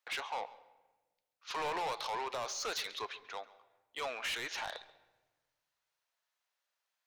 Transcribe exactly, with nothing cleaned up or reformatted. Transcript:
之后，弗罗洛投入到色情作品中，用水彩